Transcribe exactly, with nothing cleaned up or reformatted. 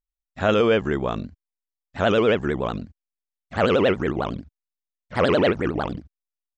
Hello everyone. Hello everyone. Hello everyone. Hello everyone.